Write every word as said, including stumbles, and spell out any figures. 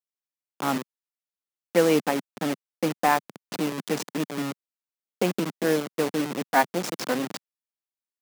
Um, really, if I kind of think back to just even thinking through building a practice, starting